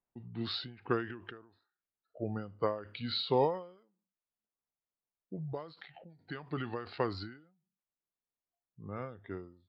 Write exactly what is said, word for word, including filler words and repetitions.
do síndico aí que eu quero comentar aqui só o básico que com o tempo ele vai fazer, né? Que